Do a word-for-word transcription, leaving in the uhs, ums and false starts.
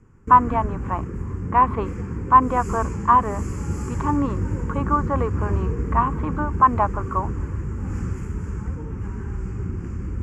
पान्ड्यानिफ्राय गासै पान्ड्याफोर आरो बिथांनि फैगौ जोलैफोरनि गासैबो पान्डाफोरखौ